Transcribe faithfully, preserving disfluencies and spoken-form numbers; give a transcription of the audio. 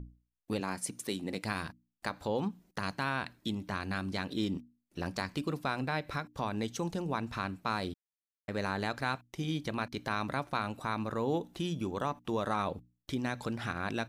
เวลา สิบสี่นาฬิกากับผมตาตาอินตานามยางอินหลังจากที่คุณฟังได้พักผ่อนในช่วงเที่ยงวันผ่านไปได้เวลาแล้วครับที่จะมาติดตามรับฟังความรู้ที่อยู่รอบตัวเราที่น่าค้นหาและ